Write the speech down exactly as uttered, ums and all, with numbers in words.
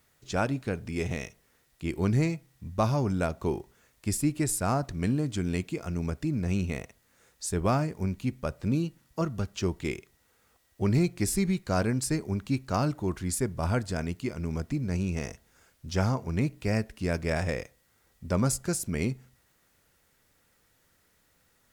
जारी कर दिए हैं कि उन्हें बहाउल्लाह को किसी के साथ मिलने जुलने की अनुमति नहीं है सिवाय उनकी पत्नी और बच्चों के। उन्हें किसी भी कारण से उनकी काल कोठरी से बाहर जाने की अनुमति नहीं है जहां उन्हें कैद किया गया है। दमस्कस में